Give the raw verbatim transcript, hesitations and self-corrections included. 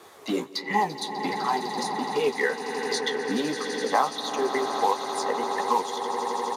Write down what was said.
The intent behind this behavior is to leave without disturbing or upsetting the host.